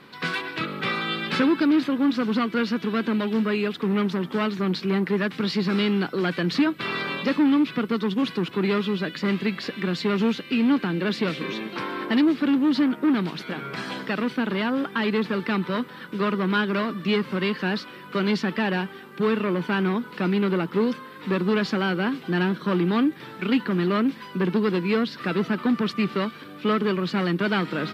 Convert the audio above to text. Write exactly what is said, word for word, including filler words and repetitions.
Segur que més d'alguns de vosaltres s'ha trobat amb algun veí els cognoms dels quals doncs, li han cridat precisament l'atenció. Hi ha cognoms per tots els gustos, curiosos, excèntrics, graciosos i no tan graciosos. Anem a oferir-vos en una mostra. Carroza Real, Aires del Campo, Gordo Magro, Diez Orejas, Con esa cara, Puerro Lozano, Camino de la Cruz, Verdura Salada, Naranjo Limón, Rico Melón, Verdugo de Dios, Cabeza con Postizo, Flor del Rosal, entre d'altres.